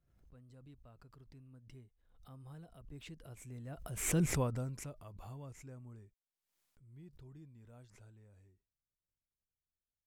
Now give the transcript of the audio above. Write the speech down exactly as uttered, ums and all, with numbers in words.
पंजाबी पाककृतींमध्ये आम्हाला अपेक्षित असलेल्या अस्सल स्वादांचा अभाव असल्यामुळे मी थोडी निराश झाले आहे.